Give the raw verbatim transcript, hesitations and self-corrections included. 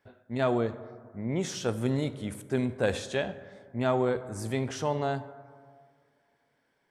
miały niższe wyniki w tym teście, miały zwiększone